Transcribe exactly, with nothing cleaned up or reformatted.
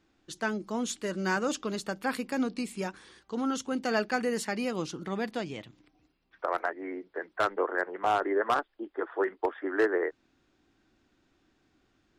Están consternados con esta trágica noticia, como nos cuenta el alcalde de Sariegos, Roberto Ayer. Estaban allí intentando reanimar y demás, y que fue imposible de...